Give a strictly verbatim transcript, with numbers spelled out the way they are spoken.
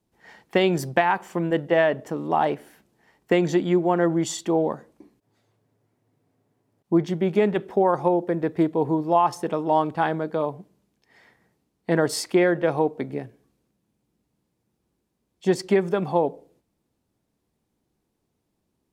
things back from the dead to life, things that you want to restore. Would you begin to pour hope into people who lost it a long time ago and are scared to hope again? Just give them hope.